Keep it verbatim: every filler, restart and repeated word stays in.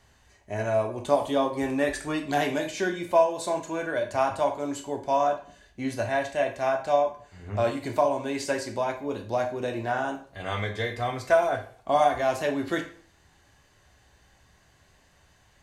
And uh, we'll talk to y'all again next week. Hey, make sure you follow us on Twitter at Tide Talk underscore pod. Use the hashtag Tide Talk. Mm-hmm. Uh, you can follow me, Stacey Blackwood, at Blackwood eighty-nine. And I'm at J Thomas Tide. All right, guys. Hey, we appreciate